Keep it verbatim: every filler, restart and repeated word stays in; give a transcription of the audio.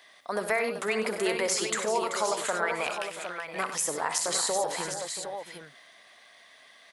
On the very brink of the abyss, he tore the collar from my neck, and that was the last I saw of him.